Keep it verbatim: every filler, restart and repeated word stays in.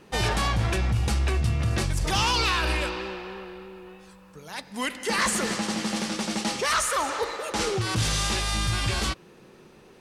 It's cold out here. Blackwood Castle. Castle.